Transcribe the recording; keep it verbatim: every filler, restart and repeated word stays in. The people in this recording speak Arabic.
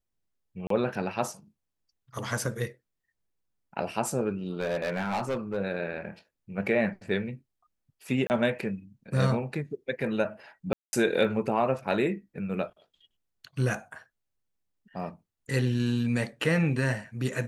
بقول لك على حسب. على حسب ايه؟ على حسب ال... يعني على حسب آه، المكان، فاهمني؟ في اماكن آه، اه. ممكن، في اماكن لا. بس المتعارف عليه انه لا. لا. اه. المكان ده بيقدم